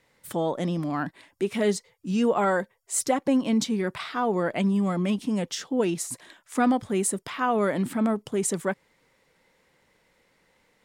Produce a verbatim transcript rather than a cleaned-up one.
full anymore, because you are stepping into your power and you are making a choice from a place of power and from a place of recognition.